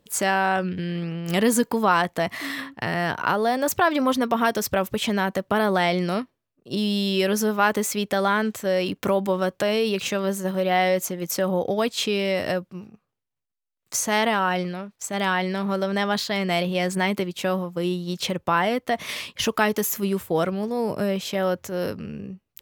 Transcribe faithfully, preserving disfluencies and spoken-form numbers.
ризикувати. Але насправді можна багато справ починати паралельно і розвивати свій талант, і пробувати, якщо ви загоряються від цього очі. Все реально, все реально. Головне ваша енергія. Знайте, від чого ви її черпаєте. Шукайте свою формулу. Ще от